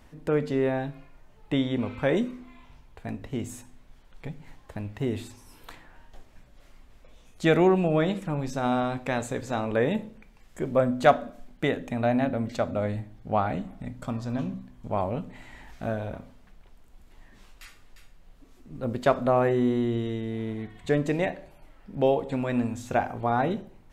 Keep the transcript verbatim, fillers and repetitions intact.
tôi chia t một phẩy twenties okay twenties chia rule muối không bisa cả xếp sang lấy cứ bằng chập biệt tiếng đây nè đồng chập đời y consonant vowel đồng chập đời trên trên nhé bộ cho mình sạ vái